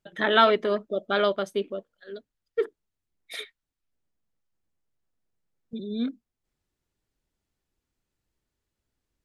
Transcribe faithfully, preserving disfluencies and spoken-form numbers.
Galau itu, buat galau pasti buat galau. Mm.